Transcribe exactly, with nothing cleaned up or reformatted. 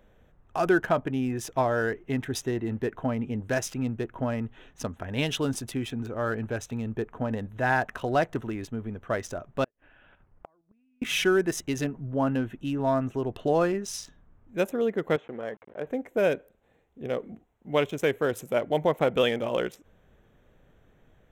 Other companies are interested in Bitcoin, investing in Bitcoin. Some financial institutions are investing in Bitcoin, and that collectively is moving the price up. But are we sure this isn't one of Elon's little ploys? That's a really good question, Mike. I think that, you know, what I should say first is that one point five billion dollars